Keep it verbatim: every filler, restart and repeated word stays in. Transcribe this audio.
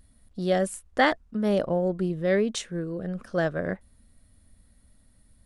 Yes, that may all be very true and clever.